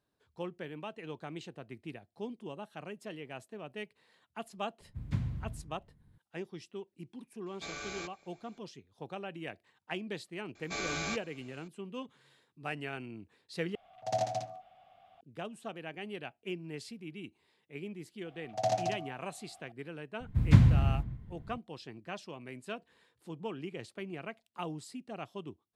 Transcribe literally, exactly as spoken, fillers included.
Kolperen bat edo kamisetatik tira. Kontua da jarraitzaile gazte batek atz bat, atz bat, hain justu ipurtzuloan sartu dela Okamposi, jokalariak hainbestean tenple handiarekin erantzun du, baina Sevilla gauza bera gainera En-Nesyri egin dizkioten irain arrazistak direla eta eta Okamposen kasuan behintzat futbol liga espainiarrak auzitara jo du.